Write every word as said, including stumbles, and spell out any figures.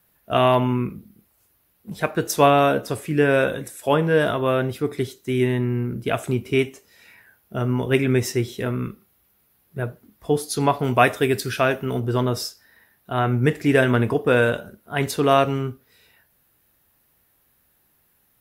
Ähm, ich habe zwar zwar viele Freunde, aber nicht wirklich den die Affinität, ähm, regelmäßig ähm, ja, Posts zu machen, Beiträge zu schalten und besonders ähm, Mitglieder in meine Gruppe einzuladen.